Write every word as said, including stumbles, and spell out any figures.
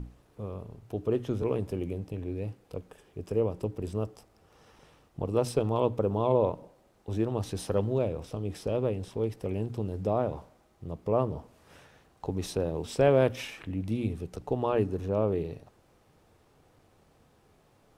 povprečju zelo inteligentni ljudje, tako je treba to priznati. Morda se malo premalo oziroma se sramujejo samih sebe in svojih talentov ne dajo na plano. Ko bi se vse več ljudi v tako mali državi